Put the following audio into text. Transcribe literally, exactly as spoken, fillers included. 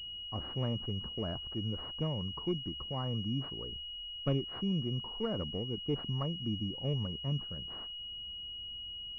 A slanting cleft in the stone could be climbed easily, but it seemed incredible that this might be the only entrance.